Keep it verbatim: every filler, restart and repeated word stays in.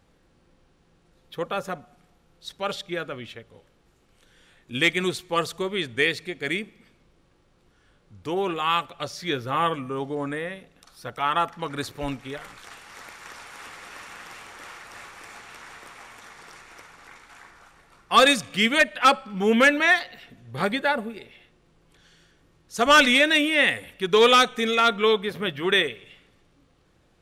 छोटा सा स्पर्श किया था विषय को, लेकिन उस स्पर्श को भी इस देश के करीब दो लाख अस्सी हजार लोगों ने सकारात्मक रिस्पॉन्ड किया। और इस गिव इट अप मूवमेंट में भागीदार हुए। सवाल ये नहीं है कि दो लाख तीन लाख लोग इसमें जुड़े,